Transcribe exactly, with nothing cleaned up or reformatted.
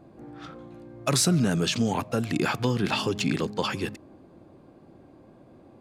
أرسلنا مجموعة لإحضار الحاج إلى الضاحية،